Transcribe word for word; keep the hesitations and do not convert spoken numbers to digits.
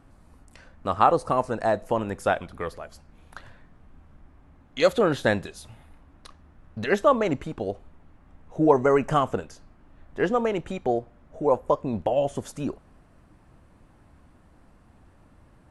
Now, how does confidence add fun and excitement to girls' lives? You have to understand this. There's not many people who are very confident. There's not many people who are fucking balls of steel.